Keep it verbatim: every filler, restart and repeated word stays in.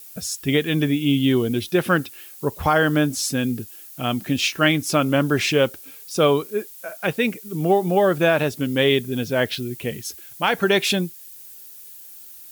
to get into the E U, and there's different requirements and um, constraints on membership. So I think more more of that has been made than is actually the case. My prediction,